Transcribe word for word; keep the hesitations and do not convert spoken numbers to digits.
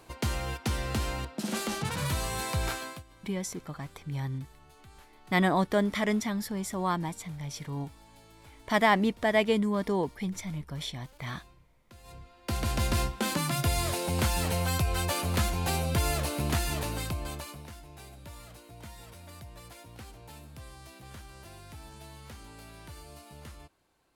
우리였을 것 같으면 나는 어떤 다른 장소에서와 마찬가지로 바다 밑바닥에 누워도 괜찮을 것이었다.